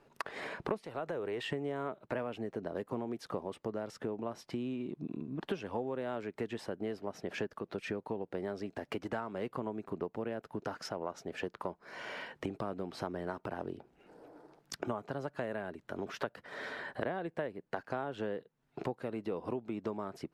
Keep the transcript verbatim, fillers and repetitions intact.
Proste hľadajú riešenia, prevažne teda v ekonomicko-hospodárskej oblasti, pretože hovoria, že keďže sa dnes vlastne všetko točí okolo peňazí, tak keď dáme ekonomiku do poriadku, tak sa vlastne všetko tým pádom samé napraví. No a teraz aká je realita? No už tak realita je taká, že pokiaľ ide o hrubý domáci